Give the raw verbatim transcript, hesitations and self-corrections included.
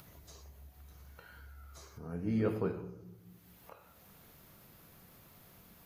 دي يا اخويا.